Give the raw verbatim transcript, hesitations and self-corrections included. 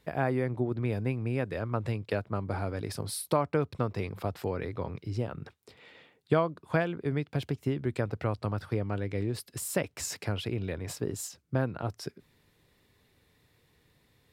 är ju en god mening med det. Man tänker att man behöver liksom starta upp någonting för att få det igång igen. Jag själv, ur mitt perspektiv, brukar inte prata om att schemalägga just sex, kanske inledningsvis. Men att